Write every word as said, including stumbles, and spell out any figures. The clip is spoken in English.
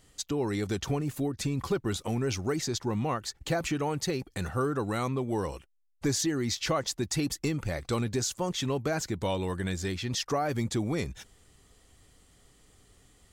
Story of the twenty fourteen Clippers owner's racist remarks captured on tape and heard around the world. The series charts the tape's impact on a dysfunctional basketball organization striving to win